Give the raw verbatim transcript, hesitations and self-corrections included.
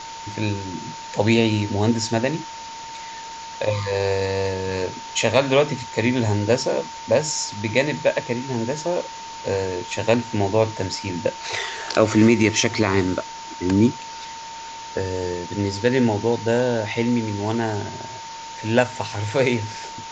في الطبيعي مهندس مدني. آه، شغال دلوقتي في كارير الهندسة، بس بجانب بقى كارير الهندسة آه، شغال في موضوع التمثيل ده، أو في الميديا بشكل عام بقى. فاهمني؟ آه، بالنسبة لي الموضوع ده حلمي من وأنا في اللفة حرفيا.